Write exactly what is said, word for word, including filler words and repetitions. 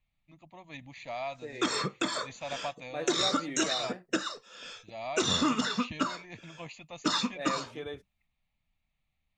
Nunca provei. Buchada, de, de sarapatel. Mas já viu, já, né? Já, o cheiro, ele não gosta de estar sem cheiro. É, o cheiro é...